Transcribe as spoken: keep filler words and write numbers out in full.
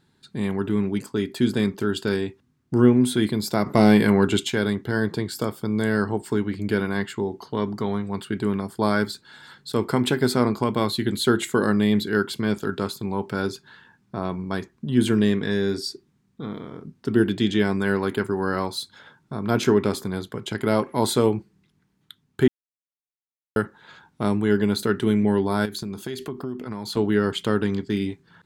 and we're doing weekly Tuesday and Thursday rooms, so you can stop by, and we're just chatting parenting stuff in there. Hopefully we can get an actual club going once we do enough lives. So come check us out on Clubhouse. You can search for our names, Eric Smith or Dustin Lopez. Um, my username is uh, The Bearded D J on there, like everywhere else. I'm not sure what Dustin is, but check it out. Also, um, we are going to start doing more lives in the Facebook group, and also we are starting the